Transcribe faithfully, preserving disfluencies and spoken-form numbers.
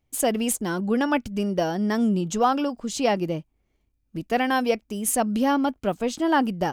ಸರ್ವಿಸ್‌ನ ಗುಣಮಟ್ಟದಿಂದ್ ನಂಗ್ ನಿಜ್ವಾಗ್ಲೂ ಖುಷಿ ಆಗಿದೆ. ವಿತರಣಾ ವ್ಯಕ್ತಿ ಸಭ್ಯ ಮತ್ ಪ್ರೊಫೆಷನಲ್ ಆಗಿದ್ದ.